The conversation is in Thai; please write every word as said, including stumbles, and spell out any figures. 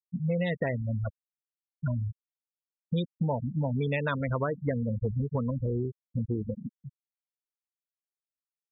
ไม่แน่ใจเหมือนกันครับนี่หมอหมอมีแนะนำไหมครับว่าอย่างอย่างผมที่ควรต้องใช้ทันที